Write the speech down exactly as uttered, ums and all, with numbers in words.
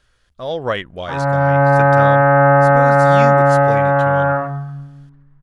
All right, wise guy, said Tom. Suppose you explain it to him.